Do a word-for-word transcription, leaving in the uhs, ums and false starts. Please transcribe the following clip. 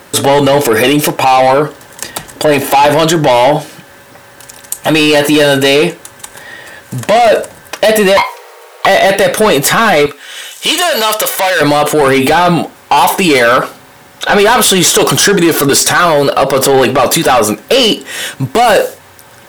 is well known for hitting for power, playing five hundred ball. I mean, at the end of the day. But at the at, at that point in time, he did enough to fire him up where he got him off the air. I mean, obviously, he still contributed for this town up until like about two thousand eight, but